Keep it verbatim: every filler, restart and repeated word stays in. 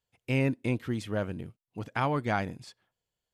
and increase revenue. With our guidance,